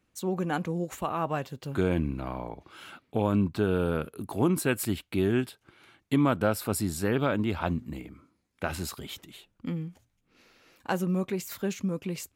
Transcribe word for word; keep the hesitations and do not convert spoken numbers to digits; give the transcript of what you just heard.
Sogenannte hochverarbeitete. Genau. Und äh, grundsätzlich gilt, immer das, was Sie selber in die Hand nehmen. Das ist richtig. Mhm. Also möglichst frisch, möglichst